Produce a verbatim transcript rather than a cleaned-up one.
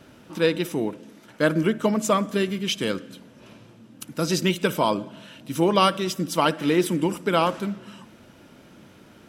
Anträge vor. Werden Rückkommensanträge gestellt? Das ist nicht der Fall. Die Vorlage ist in zweiter Lesung durchberaten